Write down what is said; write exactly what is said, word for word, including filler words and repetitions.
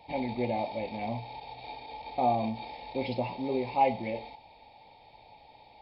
under grit out right now, um, which is a really high grit.